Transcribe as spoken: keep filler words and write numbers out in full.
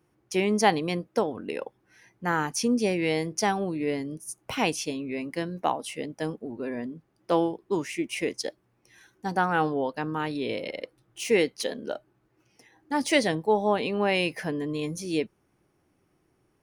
捷运站里面逗留。那清洁员、站务员、派遣员跟保全等五个人都陆续确诊。那当然我干妈也确诊了。那确诊过后，因为可能年纪也